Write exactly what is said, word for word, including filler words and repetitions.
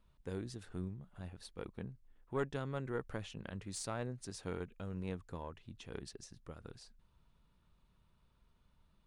those of whom I have spoken, who are dumb under oppression, and whose silence is heard only of God he chose as his brothers.